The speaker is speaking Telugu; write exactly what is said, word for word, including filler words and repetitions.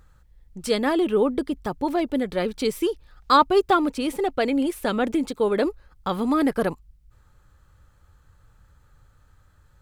జనాలు రోడ్డుకి తప్పు వైపున డ్రైవ్ చేసి, ఆపై తాము చేసిన పనిని సమర్థించుకోవడం అవమానకరం.